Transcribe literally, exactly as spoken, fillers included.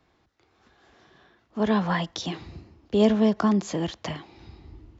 воровайки первые концерты